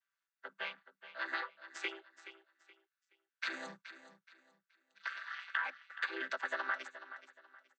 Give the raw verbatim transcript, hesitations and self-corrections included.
Ai, eu tô fazendo uma lista, uma lista, uma lista.